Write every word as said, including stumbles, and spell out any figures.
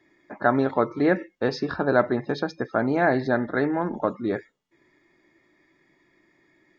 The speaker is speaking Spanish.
Camille Gottlieb es hija de la princesa Estefanía y Jean-Raymond Gottlieb.